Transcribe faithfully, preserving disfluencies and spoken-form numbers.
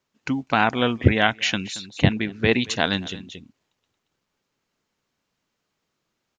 Two parallel reactions can be very challenging.